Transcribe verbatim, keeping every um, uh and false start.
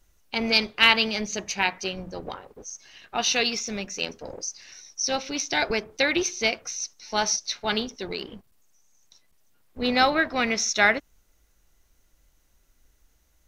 and then adding and subtracting the ones. I'll show you some examples. So if we start with thirty-six plus twenty-three, we know we're going to start